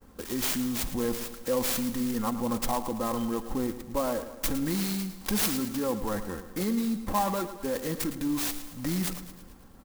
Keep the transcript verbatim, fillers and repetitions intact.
issues with L C D, and I'm going to talk about them real quick. But to me, this is a jailbreaker. Any product that introduces these